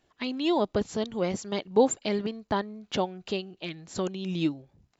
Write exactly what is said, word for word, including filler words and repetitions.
I knew a person who has met both Alvin Tan Cheong Kheng and Sonny Liew